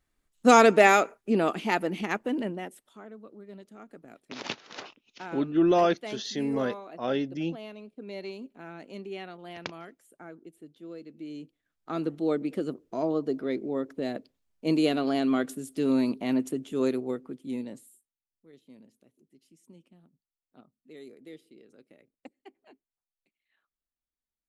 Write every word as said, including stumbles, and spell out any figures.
thought about, you know, haven't happened, and that's part of what we're going to talk about tonight. Um, Would you like to see my I D? The Planning Committee, uh, Indiana Landmarks. Uh, it's a joy to be on the board because of all of the great work that Indiana Landmarks is doing, and it's a joy to work with Eunice. Where's Eunice? I think, did she sneak out? Oh, there you are. There she is. Okay.